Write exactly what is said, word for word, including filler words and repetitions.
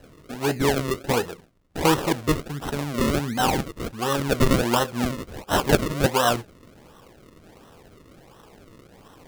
we're dealing with COVID. Social distancing, wearing masks, wearing the visible light, uh, lifting the gloves.